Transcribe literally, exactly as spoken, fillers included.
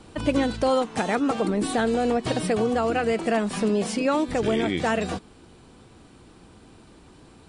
Tengan todos, caramba, comenzando nuestra segunda hora de transmisión. Qué bueno sí. estar